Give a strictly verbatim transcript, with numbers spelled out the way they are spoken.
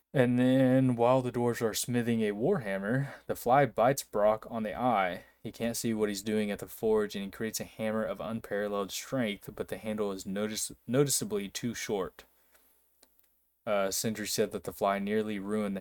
And then while the dwarves are smithing a warhammer, the fly bites Brock on the eye. He can't see what he's doing at the forge, and he creates a hammer of unparalleled strength, but the handle is notice noticeably too short. Uh, Sindri said that the fly nearly ruined the